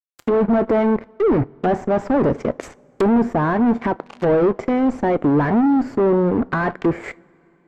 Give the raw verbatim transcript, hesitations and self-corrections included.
wo ich mir denke, hm, was, was soll das jetzt? Ich muss sagen, ich habe heute seit langem so eine Art Gefühl,